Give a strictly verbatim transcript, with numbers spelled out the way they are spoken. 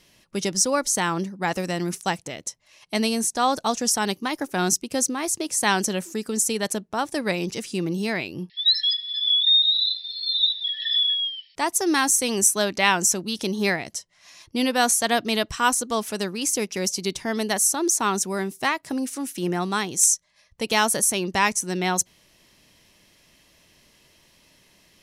which absorb sound rather than reflect it. And they installed ultrasonic microphones because mice make sounds at a frequency that's above the range of human hearing. That's a mouse singing slowed down so we can hear it. Nunabel's setup made it possible for the researchers to determine that some songs were in fact coming from female mice. The gals that sang back to the males